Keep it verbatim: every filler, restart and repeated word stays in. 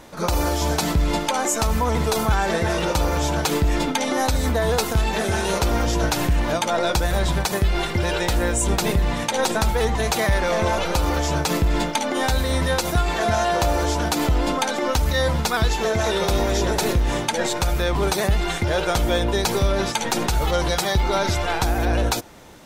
Passa muito mal, minha linda, eu também. Eu vale a pena esconder, tentei resumir, eu também te quero. Minha linda, eu também. Mas por que, mas por que? Esconder porque eu também te gosto, porque me gosta.